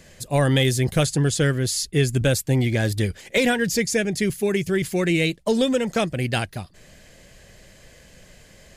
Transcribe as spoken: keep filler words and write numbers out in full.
are amazing. Customer service is the best thing you guys do. eight hundred, six seven two, four three four eight, aluminum company dot com.